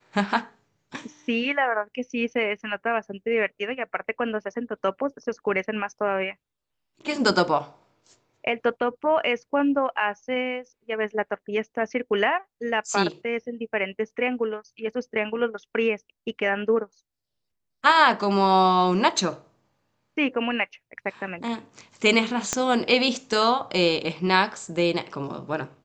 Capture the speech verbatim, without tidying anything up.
Sí, la verdad que sí, se, se nota bastante divertido y aparte cuando se hacen totopos se oscurecen más todavía. ¿Qué es un totopo? El totopo es cuando haces, ya ves, la tortilla está circular, la Sí. parte es en diferentes triángulos y esos triángulos los fríes y quedan duros. Ah, como un nacho. Sí, como un nacho, exactamente. Ah, tenés razón, he visto eh, snacks de, na- como, bueno,